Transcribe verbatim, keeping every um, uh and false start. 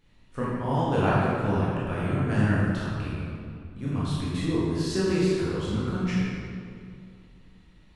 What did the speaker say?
From all that I could collect by your manner of talking, you must be two of the silliest girls in the country.